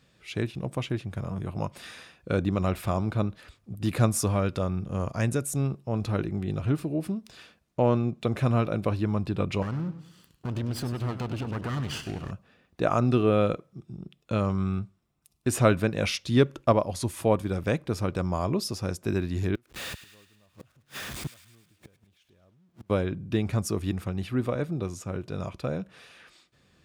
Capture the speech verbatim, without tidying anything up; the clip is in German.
Schälchen, Opferschälchen, keine Ahnung, wie auch immer, äh, die man halt farmen kann. Die kannst du halt dann äh, einsetzen und halt irgendwie nach Hilfe rufen. Und dann kann halt einfach jemand dir da joinen. Und die Mission wird halt dadurch aber gar nicht schwerer. Der andere ähm, ist halt, wenn er stirbt, aber auch sofort wieder weg. Das ist halt der Malus, das heißt, der, der dir hilft, weil den kannst du auf jeden Fall nicht reviven, das ist halt der Nachteil.